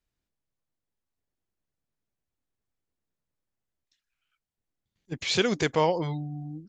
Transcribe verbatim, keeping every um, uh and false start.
Et puis c'est là où tes parents, où